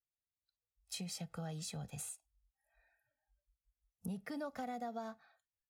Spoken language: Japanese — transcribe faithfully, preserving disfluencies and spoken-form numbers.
注釈は以上です。肉の体は